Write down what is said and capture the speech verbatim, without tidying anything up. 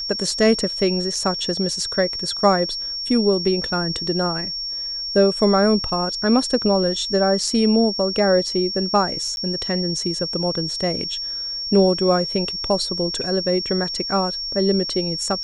That the state of things is such as Missus Craik describes, few will be inclined to deny, though for my own part I must acknowledge that I see more vulgarity than vice in the tendencies of the modern stage, nor do I think it possible to elevate dramatic art by limiting its subject